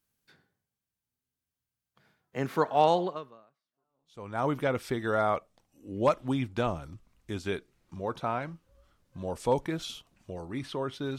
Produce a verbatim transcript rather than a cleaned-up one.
And for all of us. So now we've got to figure out what we've done. Is it more time, more focus, more resources?